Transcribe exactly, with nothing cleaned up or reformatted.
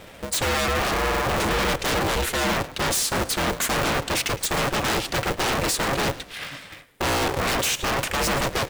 zur Hilfe, das zur Unterstützung im Bereich der globalen Gesundheit. Und Standorte